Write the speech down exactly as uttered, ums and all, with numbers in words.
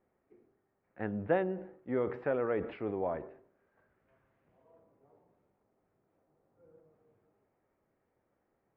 And then you accelerate through the white.